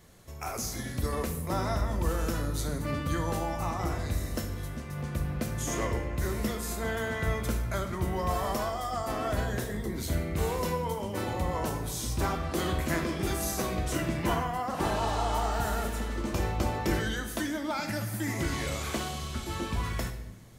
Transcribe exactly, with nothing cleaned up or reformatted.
I see the flowers in your eyes, so innocent and wise. Oh, stop, look and listen to my heart. Do you feel like I feel?